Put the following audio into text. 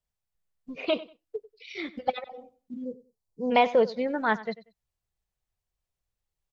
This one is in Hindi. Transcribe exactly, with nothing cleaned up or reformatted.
मैं मैं सोच रही हूँ मैं मास्टर